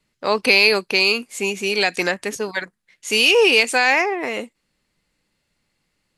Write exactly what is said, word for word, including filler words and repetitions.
Ok, ok, sí, sí, la atinaste súper. Sí, esa es.